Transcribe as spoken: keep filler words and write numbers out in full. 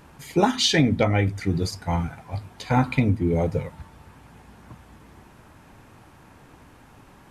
Flashing dive through the sky, attacking the other.